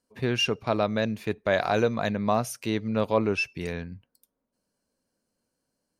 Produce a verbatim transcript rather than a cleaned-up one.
Das Europäische Parlament wird bei allem eine maßgebende Rolle spielen.